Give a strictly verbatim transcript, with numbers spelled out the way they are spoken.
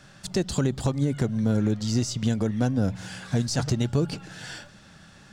Peut-être les premiers, comme le disait si bien Goldman, à une certaine époque.